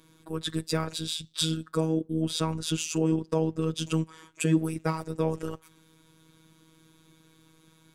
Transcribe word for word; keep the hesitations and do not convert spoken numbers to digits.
不过这个价值是至高无上的，是所有道德之中最伟大的道德。